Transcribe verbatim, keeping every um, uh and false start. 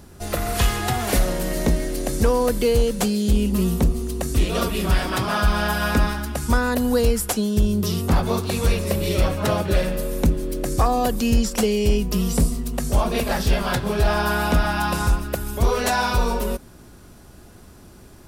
No, they bill me. He don't be my mama. Man, we stingy. Aboki waiting be your problem. All these ladies won't make a share my cola. Cola, oh.